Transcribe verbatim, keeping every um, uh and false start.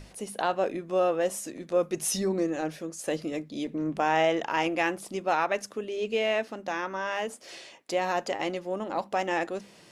Sich's aber über, weißt du, über Beziehungen in Anführungszeichen ergeben, weil ein ganz lieber Arbeitskollege von damals, der hatte eine Wohnung auch bei einer größeren